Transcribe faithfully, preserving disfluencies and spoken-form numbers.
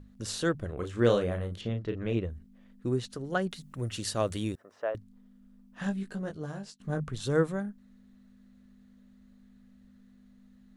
The serpent was really an enchanted maiden, who was delighted when she saw the youth, and said, "Have you come at last, my preserver?"